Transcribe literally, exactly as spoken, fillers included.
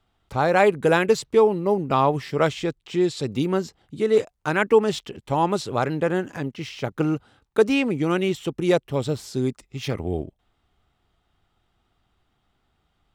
Thyroid glands پیوٚو نوٚو ناو شُراہ شیتھ چہِ صٔدی منٛز ییٚلہِ اناٹومسٹ تھامس وارٹنن امِچ شکٕل قٔدیٖم یونٲنی سپر یاتھوسس سۭتۍ ہشر ہوو۔